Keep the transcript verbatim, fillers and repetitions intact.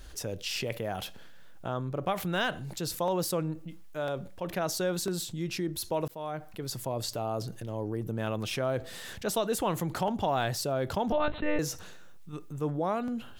to check out. Um, but apart from that, just follow us on uh, podcast services, YouTube, Spotify. Give us a five stars and I'll read them out on the show. Just like this one from Compi. So Compi says, the one